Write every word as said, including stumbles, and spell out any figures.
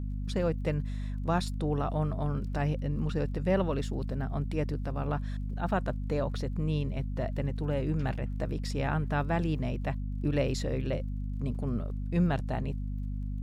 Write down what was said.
Museoiden vastuulla on, on, tai museoiden velvollisuutena on tietyllä tavalla avata teokset niin, että ne tulee ymmärrettäviksi ja antaa välineitä yleisöille niin kuin ymmärtää niitä